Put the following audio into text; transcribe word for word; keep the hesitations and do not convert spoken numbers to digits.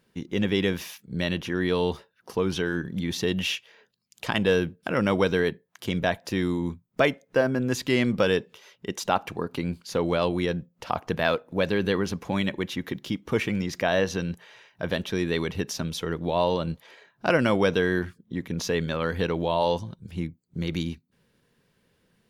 innovative managerial closer usage kind of, I don't know whether it came back to bite them in this game, but it it stopped working so well. We had talked about whether there was a point at which you could keep pushing these guys and eventually they would hit some sort of wall. And I don't know whether you can say Miller hit a wall. He maybe